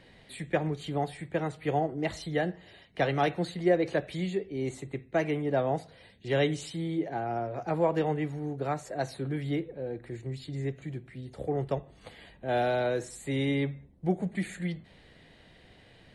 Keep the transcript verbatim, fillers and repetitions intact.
Super motivant, super inspirant. Merci Yann, car il m'a réconcilié avec la pige et c'était pas gagné d'avance. J'ai réussi à avoir des rendez-vous grâce à ce levier euh, que je n'utilisais plus depuis trop longtemps. Euh, c'est beaucoup plus fluide.